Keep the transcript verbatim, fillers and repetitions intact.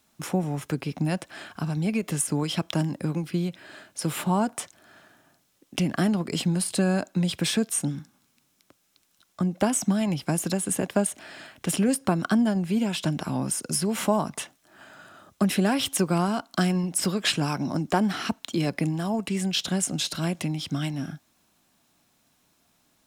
Vorwurf begegnet. Aber mir geht es so, ich habe dann irgendwie sofort den Eindruck, ich müsste mich beschützen. Und das meine ich, weißt du, das ist etwas, das löst beim anderen Widerstand aus, sofort. Und vielleicht sogar ein Zurückschlagen. Und dann habt ihr genau diesen Stress und Streit, den ich meine.